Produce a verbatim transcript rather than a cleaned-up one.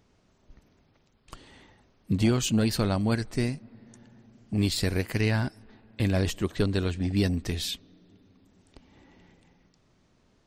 Dios no hizo la muerte ni se recrea en la destrucción de los vivientes.